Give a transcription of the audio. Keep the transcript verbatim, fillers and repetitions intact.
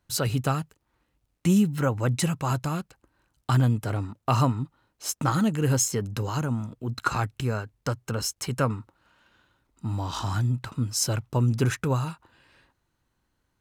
सहितात् तीव्रवज्रपातात् अनन्तरम् अहं स्नानगृहस्य द्वारम् उद्घाट्य तत्र स्थितं महान्तं सर्पं दृष्ट्वा